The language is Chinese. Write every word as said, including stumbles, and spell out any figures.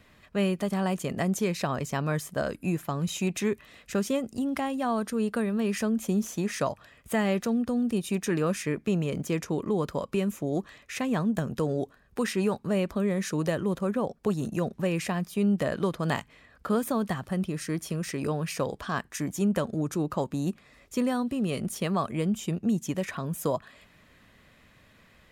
为大家来简单介绍一下 M E R S 的预防须知。首先应该要注意个人卫生，勤洗手，在中东地区滞留时避免接触骆驼、蝙蝠、山羊等动物，不食用未烹饪熟的骆驼肉，不饮用未杀菌的骆驼奶。咳嗽、打喷嚏时请使用手帕、纸巾等捂住口鼻，尽量避免前往人群密集的场所。